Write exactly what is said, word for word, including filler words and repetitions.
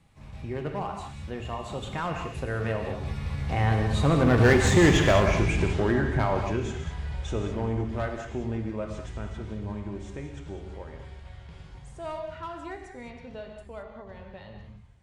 You're the boss. There's also scholarships that are available, and some of them are very serious scholarships to four-year colleges, so that going to a private school may be less expensive than going to a state school for you. So how's your experience with the Explorer program been?